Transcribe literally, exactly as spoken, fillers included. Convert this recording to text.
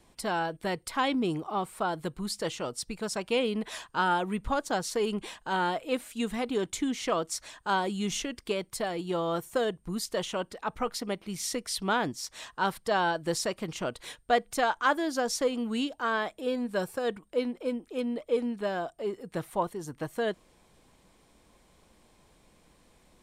Uh, the timing of uh, the booster shots? Because again, uh, reports are saying uh, if you've had your two shots, uh, you should get uh, your third booster shot approximately six months after the second shot. But uh, others are saying we are in the third, in in in in the uh, the fourth. Is it the third?